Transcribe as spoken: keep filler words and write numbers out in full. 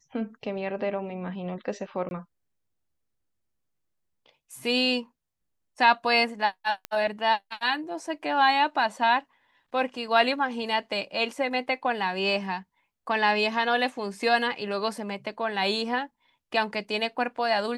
Qué mierdero, me imagino el que se forma. Sí, o sea, pues la la verdad no sé qué vaya a pasar, porque igual imagínate, él se mete con la vieja, con la vieja no le funciona y luego se mete con la hija, que aunque tiene cuerpo de adulto,